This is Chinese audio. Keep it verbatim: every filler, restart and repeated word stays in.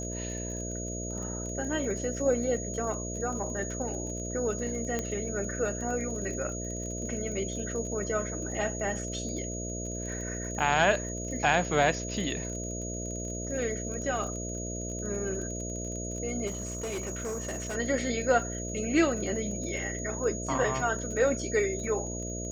但他有些作业比较比较脑袋痛，就我最近在学一门课，他要用那个你肯定没听说过叫什么 F S P。哎 ，F S P。对，什么叫嗯 Finite State Process， 反正就是一个零六年的语言，然后基本上就没有几个人用。